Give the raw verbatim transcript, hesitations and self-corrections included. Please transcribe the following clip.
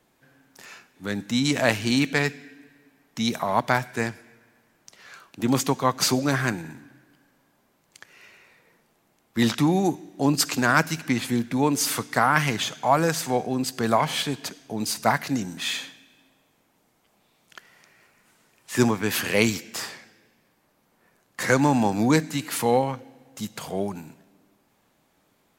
Wenn die erheben, die arbeiten. Und die wir es hier gerade gesungen haben. Weil du uns gnädig bist, weil du uns vergeben hast, alles, was uns belastet, uns wegnimmst, sind wir befreit. Kommen wir mutig vor die Thron.